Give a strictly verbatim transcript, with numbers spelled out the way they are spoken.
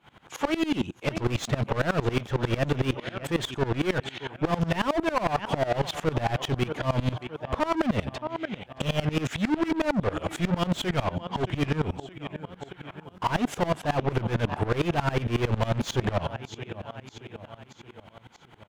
free, at least temporarily, till the end of the fiscal year. Well, now there are calls for that to become permanent. And if you remember a few months ago, hope you do, I thought that would have been a great idea months ago.